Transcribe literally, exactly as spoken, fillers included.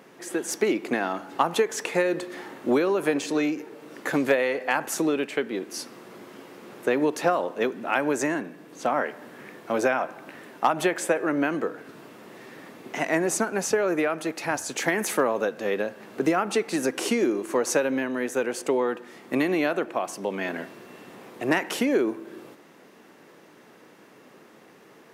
that speak now. Objects could, will eventually convey absolute attributes. They will tell, it, I was in, sorry, I was out. Objects that remember. And it's not necessarily the object has to transfer all that data, but the object is a cue for a set of memories that are stored in any other possible manner. And that cue